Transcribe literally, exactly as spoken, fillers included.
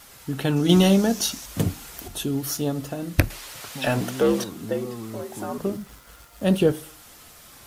You can rename it to C M ten and build date, for example, and you have